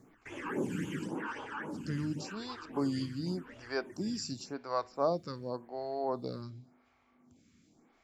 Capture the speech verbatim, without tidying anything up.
Включить боевик две тысячи двадцатого года